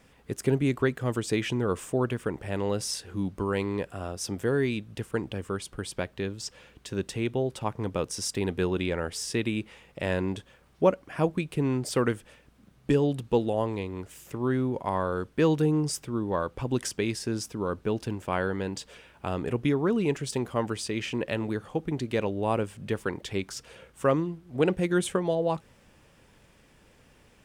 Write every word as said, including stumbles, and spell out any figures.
It's going to be a great conversation. There are four different panelists who bring uh, some very different, diverse perspectives to the table, talking about sustainability in our city and what how we can sort of build belonging through our buildings, through our public spaces, through our built environment. Um, it'll be a really interesting conversation, and we're hoping to get a lot of different takes from Winnipeggers from all walks.